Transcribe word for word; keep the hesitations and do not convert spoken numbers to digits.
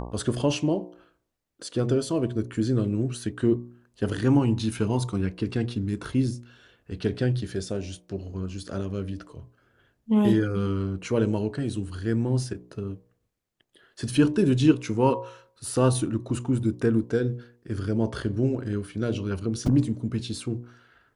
Parce que franchement, ce qui est intéressant avec notre cuisine à nous, c'est que il y a vraiment une différence quand il y a quelqu'un qui maîtrise et quelqu'un qui fait ça juste pour euh, juste à la va-vite, quoi. Et Ouais. euh, tu vois, les Marocains, ils ont vraiment cette, euh, cette fierté de dire, tu vois, ça, ce- le couscous de tel ou tel est vraiment très bon. Et au final, genre, il y a vraiment, c'est limite une compétition.